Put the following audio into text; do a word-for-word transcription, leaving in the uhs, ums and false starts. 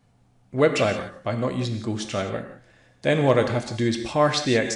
WebDriver by not using GhostDriver. Then what I'd have to do is parse the X